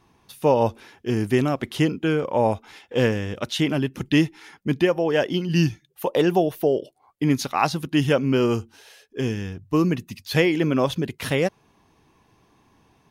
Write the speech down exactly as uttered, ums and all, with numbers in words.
for øh, venner og bekendte, og, øh, og tjener lidt på det. Men der, hvor jeg egentlig for alvor får en interesse for det her med, øh, både med det digitale, men også med det kreative,